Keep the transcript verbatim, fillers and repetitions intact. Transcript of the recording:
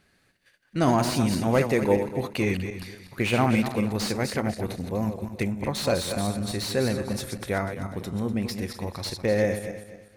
Não, assim, não vai ter golpe, por quê? Porque geralmente quando você vai criar uma conta no banco, tem um processo, né? Eu não sei se você lembra quando você foi criar uma conta no Nubank, você teve que colocar o C P F,